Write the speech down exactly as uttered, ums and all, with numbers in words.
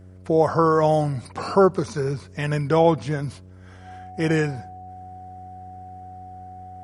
for her own purposes and indulgence. It is